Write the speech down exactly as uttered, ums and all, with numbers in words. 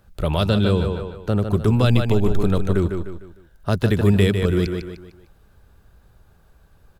ప్రమాదంలో తన కుటుంబాన్ని పోగొట్టుకున్నప్పుడు అతడి గుండె బరువెక్కి